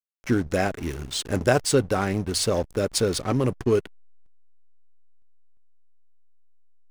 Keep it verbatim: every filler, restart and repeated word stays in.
that is. And that's a dying to self that says, I'm going to put